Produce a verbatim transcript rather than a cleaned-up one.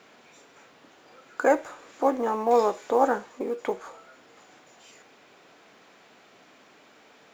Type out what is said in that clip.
кэп поднял молот тора ютуб